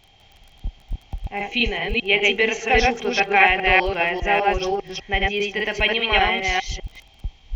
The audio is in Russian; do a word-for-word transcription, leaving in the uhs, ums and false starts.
Афина, я тебе расскажу, кто такая долгая, заложил. Надеюсь, ты это понимаешь.